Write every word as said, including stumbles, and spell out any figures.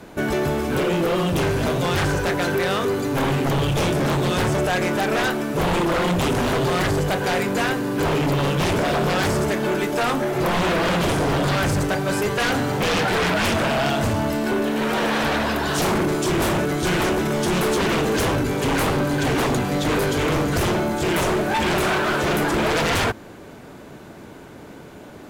Muy bonita. ¿Cómo es esta canción? Muy bonita. ¿Cómo es esta guitarra? Muy bonita. ¿Cómo es esta carita? Muy bonita. ¿Cómo es este culito? Muy bonita. ¿Cómo es esta cosita? Muy bonita.